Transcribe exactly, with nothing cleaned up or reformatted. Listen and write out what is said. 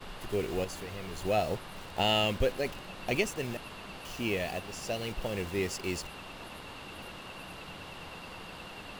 thought it was for him as well. Um, but like, I guess the here at the selling point of this is